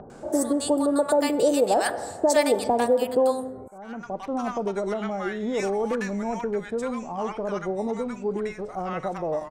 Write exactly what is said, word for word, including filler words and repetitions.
Hindi ko naman kaibigan, di ba? Siya panggitu. കാരണം പത്ത് നാൽപ്പത് കൊല്ലമായി ഈ റോഡ് മുന്നോട്ട് വെച്ചതും ആൾക്കാർ പോകുന്നതും കൂടി ആണ് സംഭവം.